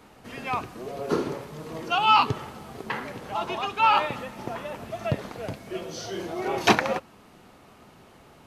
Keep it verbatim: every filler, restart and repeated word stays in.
Cała! Chodź, druga!